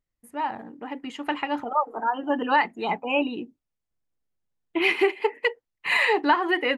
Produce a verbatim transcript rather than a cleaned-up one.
بس بقى الواحد بيشوف الحاجة خلاص، انا عايزة دلوقتي اتالي. لحظة